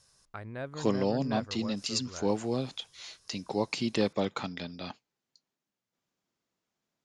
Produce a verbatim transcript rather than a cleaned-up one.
Roland nannte ihn in diesem Vorwort den Gorki der Balkanländer.